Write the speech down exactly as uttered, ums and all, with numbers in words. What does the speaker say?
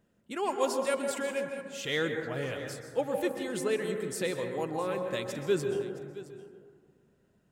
You know what wasn't demonstrated? Shared plans. Over fifty years later, you can save on one line thanks to Visible.